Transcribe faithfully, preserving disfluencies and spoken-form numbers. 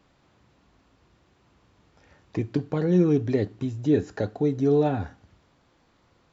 ты тупорылый блядь пиздец какой дела